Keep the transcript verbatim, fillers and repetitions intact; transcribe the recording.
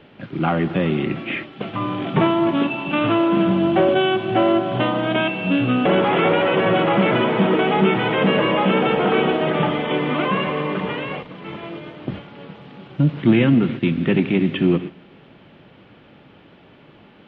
Larry Page. That's Leander's theme, dedicated to